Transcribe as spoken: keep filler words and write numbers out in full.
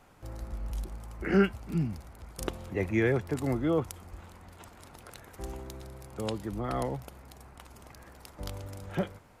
Y aquí ve usted cómo quedó todo quemado.